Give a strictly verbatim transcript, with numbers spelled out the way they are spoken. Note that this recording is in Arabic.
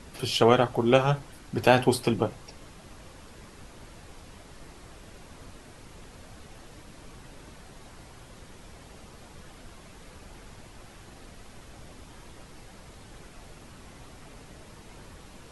في الشوارع كلها بتاعت وسط البلد.